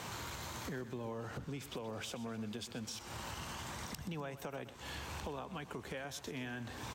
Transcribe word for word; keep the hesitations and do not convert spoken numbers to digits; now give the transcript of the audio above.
air blower, leaf blower somewhere in the distance. Anyway, I thought I'd pull out Microcast and